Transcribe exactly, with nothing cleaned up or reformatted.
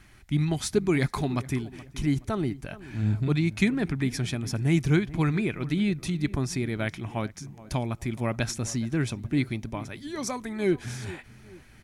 Vi måste börja komma till kritan lite. Mm-hmm. Och det är ju kul med en publik som känner så här, nej, dra ut på det mer. Och det är ju tydligt på en serie verkligen har ett talat till våra bästa sidor som publik och inte bara säga, ge oss allting nu.